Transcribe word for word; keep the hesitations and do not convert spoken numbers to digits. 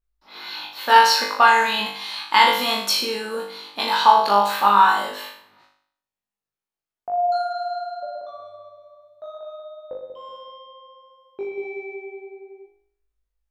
Fast requiring Ativan two and Haldol five.